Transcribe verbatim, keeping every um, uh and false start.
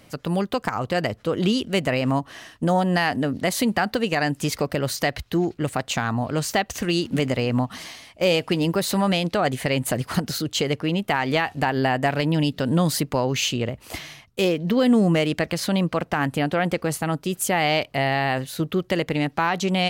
stato molto cauto e ha detto lì vedremo, non, adesso intanto vi garantisco che lo step due lo facciamo, lo step tre vedremo. E quindi in questo momento, a differenza di quanto succede qui in Italia, dal, dal Regno Unito non si può uscire. E due numeri perché sono importanti. Naturalmente questa notizia è eh, su tutte le prime pagine